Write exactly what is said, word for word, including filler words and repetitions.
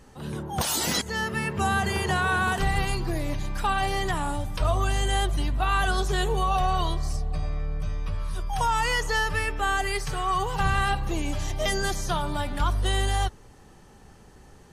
Everybody not angry, crying out, throwing empty bottles at walls. Why is everybody so happy in the sun like nothing ever?